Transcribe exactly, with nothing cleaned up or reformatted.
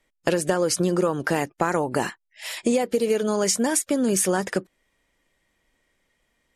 — раздалось негромко от порога. Я перевернулась на спину и сладко